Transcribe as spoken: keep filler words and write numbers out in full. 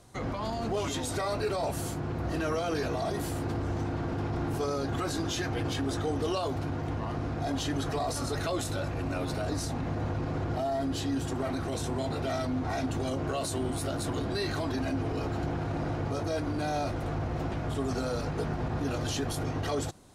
Well, she started off in her earlier life for Crescent Shipping. She was called the Lobe, and she was classed as a coaster in those days. And she used to run across to Rotterdam, Antwerp, Brussels, that sort of near continental work. But then, uh, sort of the, the you know the ships coasted.